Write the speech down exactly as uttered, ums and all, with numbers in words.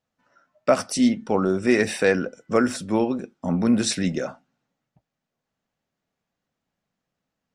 Parti pour le VfL Wolfsburg en Bundesliga.